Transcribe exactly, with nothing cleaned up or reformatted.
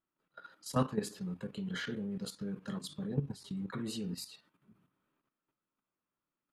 Соответственно, таким решениям недостает транспарентности и инклюзивности.